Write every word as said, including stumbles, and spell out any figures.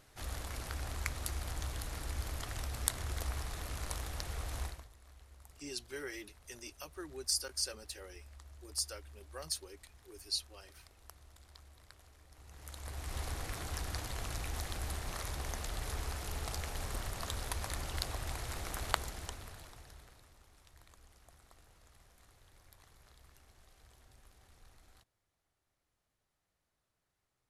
He is buried in the Upper Woodstock Cemetery, Woodstock, New Brunswick, with his wife.